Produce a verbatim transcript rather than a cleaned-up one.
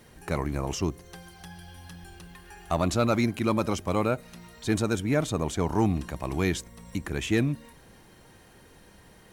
Carolina del Sud. Avançant a vint quilòmetres per hora, sense desviar-se del seu rumb cap a l'oest i creixent,